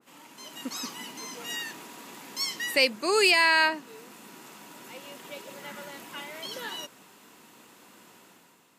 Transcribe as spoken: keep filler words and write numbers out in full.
Say booyah! Are you Jacob the Neverland Pirate? No.